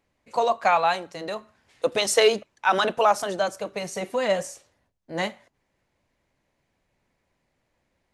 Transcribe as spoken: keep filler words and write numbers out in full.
colocar lá, entendeu? Eu pensei, a manipulação de dados que eu pensei foi essa, né?